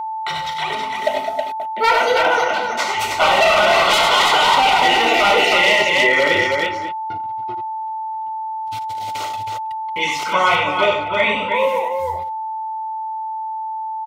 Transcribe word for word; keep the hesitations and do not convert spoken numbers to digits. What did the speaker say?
He's crying whipped cream.